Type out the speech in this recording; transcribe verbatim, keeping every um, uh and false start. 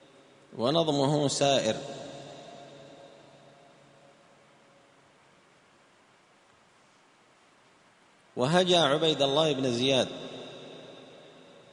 ونظمه سائر. وهجا عبيد الله بن زياد